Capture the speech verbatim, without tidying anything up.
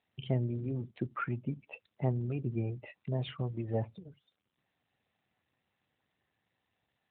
It can be used to predict and mitigate natural disasters.